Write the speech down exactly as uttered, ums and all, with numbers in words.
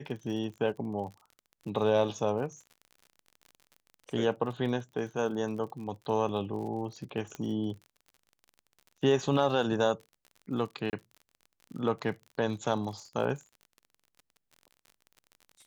que sí sea como real, ¿sabes? Que Sí. ya por fin esté saliendo como toda la luz y que sí, sí es una realidad lo que, lo que pensamos, ¿sabes?